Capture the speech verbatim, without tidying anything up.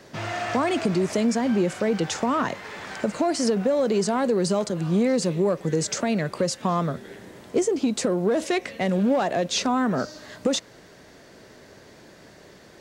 Barney can do things I'd be afraid to try. Of course, his abilities are the result of years of work with his trainer, Chris Palmer. Isn't he terrific? And what a charmer. Bush